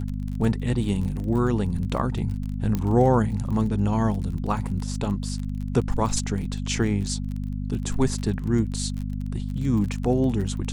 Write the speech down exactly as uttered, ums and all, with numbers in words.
went eddying and whirling and darting and roaring among the gnarled and blackened stumps, the prostrate trees, the twisted roots, the huge boulders which